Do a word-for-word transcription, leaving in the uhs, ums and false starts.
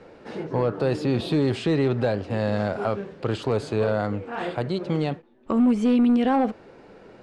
Вот, то есть всю и вширь, и вдаль пришлось ходить мне. В музее минералов